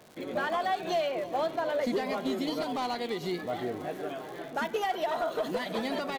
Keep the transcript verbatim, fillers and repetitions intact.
ভালো লাগে বহুত ভালো লাগে সিটাকে কি জিনিস ভালো লাগে বেশি বাটিয়ারি না ইঞ্জিন তো